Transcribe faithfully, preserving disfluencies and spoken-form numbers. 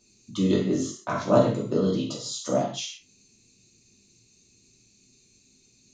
due to his athletic ability to stretch.